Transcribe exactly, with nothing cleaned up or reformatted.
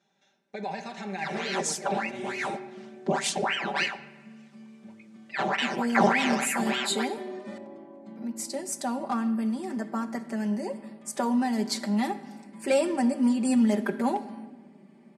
ไปบอกให้เขาทำงานให้เร็วกว่านี้மிக்ஸ்டர் stove on பண்ணி அந்த பாத்திரத்தை வந்து ஸ்டவ் மேலே வச்சுக்கோங்க. ஃப்ளேம் வந்து மீடியமில் இருக்கட்டும்.